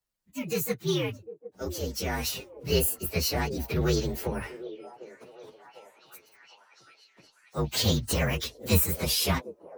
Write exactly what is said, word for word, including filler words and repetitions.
You disappeared. Okay, Josh. This is the shot you've been waiting for. Okay, Derek. This is the shot.